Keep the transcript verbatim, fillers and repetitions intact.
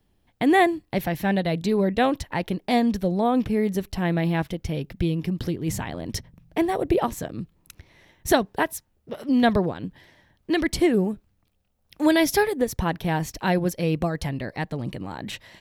And then, if I found out I do or don't, I can end the long periods of time I have to take being completely silent. And that would be awesome. So that's number one. Number two, when I started this podcast, I was a bartender at the Lincoln Lodge.